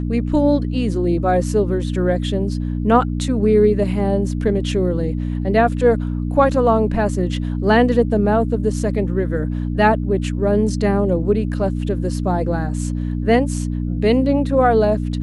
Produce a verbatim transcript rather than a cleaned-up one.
We pulled easily by Silver's directions, not to weary the hands prematurely, and after quite a long passage, landed at the mouth of the second river, that which runs down a woody cleft of the spyglass. Thence, bending to our left,